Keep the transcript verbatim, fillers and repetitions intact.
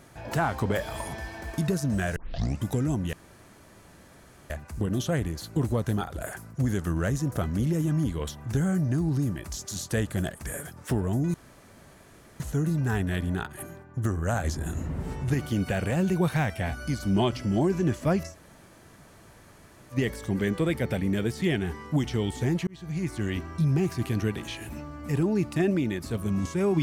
Taco Bell. It doesn't matter to Colombia, Buenos Aires, or Guatemala. With the Verizon Familia y Amigos, there are no limits to stay connected. For only thirty-nine ninety-nine. Verizon. The Quinta Real de Oaxaca is much more than a five. The ex-convento de Catalina de Siena, which holds centuries of history in Mexican tradition. At only ten minutes of the Museo